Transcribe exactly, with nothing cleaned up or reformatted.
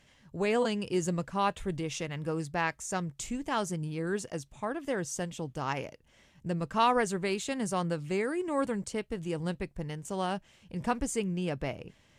Whaling is a Makah tradition and goes back some two thousand years as part of their essential diet. The Makah Reservation is on the very northern tip of the Olympic Peninsula, encompassing Neah Bay.